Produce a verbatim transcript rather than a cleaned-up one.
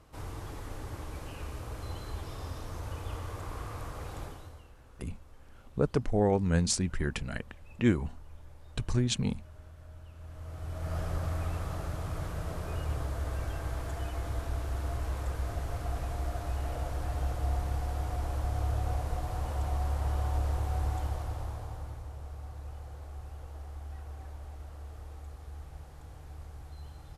Let the poor old men sleep here tonight. Do, to please me.